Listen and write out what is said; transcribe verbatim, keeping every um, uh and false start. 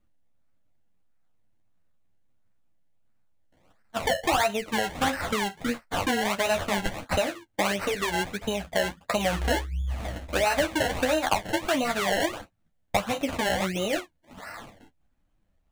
En fait, avec mon poids, c'est plus une relation de soutien. On essaie de le soutenir comme, comme on peut. Et avec mon frère, en fait, on est rien. En fait, il faut le relire.